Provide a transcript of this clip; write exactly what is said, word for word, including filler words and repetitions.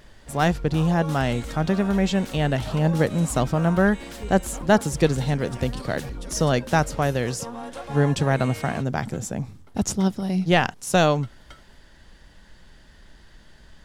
life, but he had my contact information and a handwritten cell phone number. That's that's as good as a handwritten thank you card. So like that's why there's room to write on the front and the back of this thing. That's lovely. Yeah. So